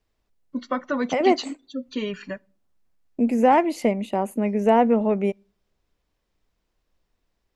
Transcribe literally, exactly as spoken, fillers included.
Mutfakta vakit Evet, geçirmek çok keyifli. güzel bir şeymiş aslında, güzel bir hobi.